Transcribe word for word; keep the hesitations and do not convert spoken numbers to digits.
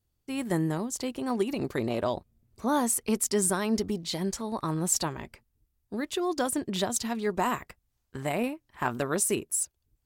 than those taking a leading prenatal. Plus, it's designed to be gentle on the stomach. Ritual doesn't just have your back. They have the receipts.